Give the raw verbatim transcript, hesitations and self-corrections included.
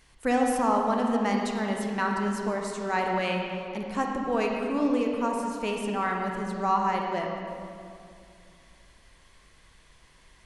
Frale saw one of the men turn as he mounted his horse to ride away, and cut the boy cruelly across his face and arm with his rawhide whip.